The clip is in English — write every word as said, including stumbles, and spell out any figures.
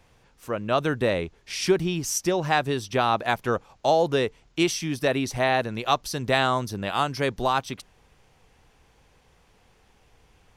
for another day. Should he still have his job after all the issues that he's had and the ups and downs and the Andre Blachik